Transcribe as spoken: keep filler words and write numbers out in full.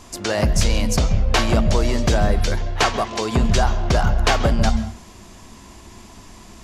Black jeans, di ako yung driver, habang ko yung black black habang na